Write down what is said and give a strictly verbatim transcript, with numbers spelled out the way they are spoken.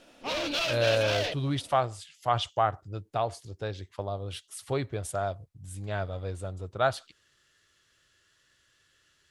Uh, tudo isto faz, faz parte da tal estratégia que falavas, que se foi pensado, desenhada há dez anos atrás.